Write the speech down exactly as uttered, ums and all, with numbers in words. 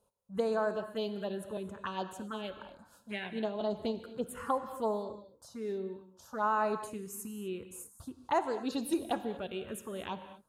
they are the thing that is going to add to my life. Yeah. You know, and I think it's helpful to try to see every, we should see everybody as fully